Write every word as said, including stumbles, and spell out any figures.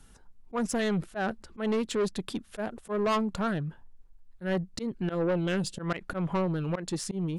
Once I am fat, my nature is to keep fat for a long time, and I didn't know when master might come home and want to see me.